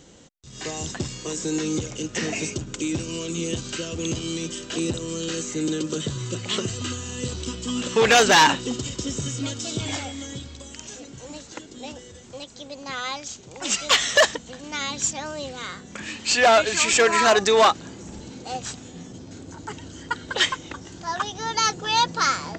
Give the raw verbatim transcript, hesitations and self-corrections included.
Listening your intentions, be the one here talking to me, be the one listening, but who does that? Nicki Minaj. Nicki Minaj showed me that. She uh, she showed you how to do what? Let me go to Grandpa's.